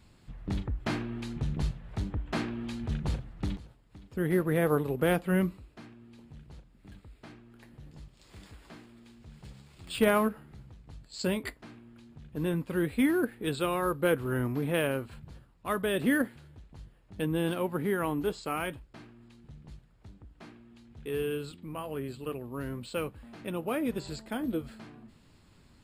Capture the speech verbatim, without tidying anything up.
Through here we have our little bathroom, shower, sink, and then through here is our bedroom. We have our bed here, and then over here on this side is Molly's little room. So in a way this is kind of